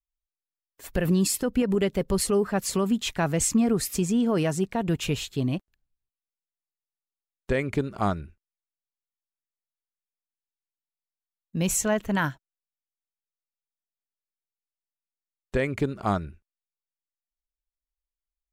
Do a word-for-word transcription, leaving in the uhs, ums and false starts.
V první stopě budete poslouchat slovíčka ve směru z cizího jazyka do češtiny. Denken an. Myslet na. Denken an.